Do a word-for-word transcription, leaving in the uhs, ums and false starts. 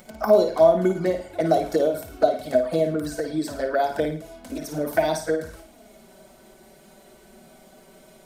all the arm movement and like the like you know hand moves they use when they're rapping. It gets more faster.